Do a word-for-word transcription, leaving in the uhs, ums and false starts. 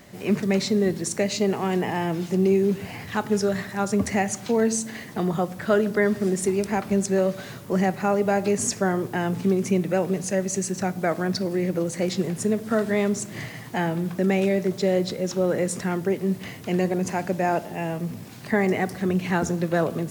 Information and discussion on um, the new Hopkinsville Housing Task Force. Um, we'll have Cody Brim from the City of Hopkinsville. We'll have Holly Boggess from um, Community and Development Services to talk about rental rehabilitation incentive programs. Um, the mayor, the judge, as well as Tom Britton, and they're going to talk about um, current and upcoming housing developments